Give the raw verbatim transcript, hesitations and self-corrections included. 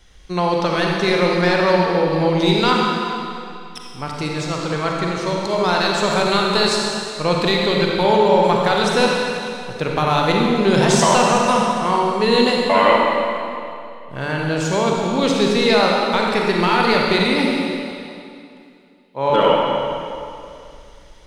Otamendi, Romero og Molina. Martínez náttúrulega í markinu, svo koma er Enzo Fernandez, Rodrigo de Paul og McAllister. Þetta eru bara vinnu hestar þarna á miðjunni. En svo er búist við því að Ángel Di María byrji og